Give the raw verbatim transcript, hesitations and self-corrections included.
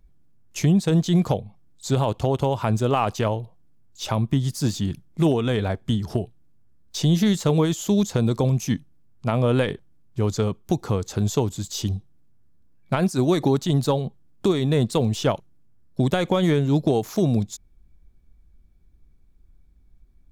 群臣惊恐，只好偷偷含着辣椒，强逼自己落泪来避祸。情绪成为书成的工具，男儿泪有着不可承受之轻。男子为国尽忠，对内重孝。古代官员如果父母